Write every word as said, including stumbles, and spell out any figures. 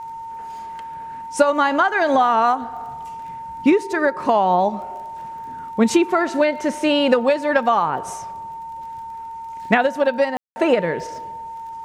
So my mother-in-law used to recall when she first went to see The Wizard of Oz. Now, this would have been in theaters.